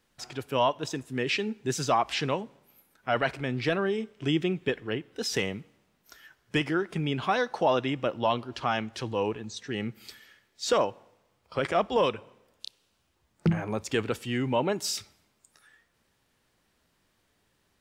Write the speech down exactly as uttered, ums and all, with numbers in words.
ask you to fill out this information. This is optional. I recommend generally leaving bitrate the same. Bigger can mean higher quality, but longer time to load and stream. So, click upload. And let's give it a few moments.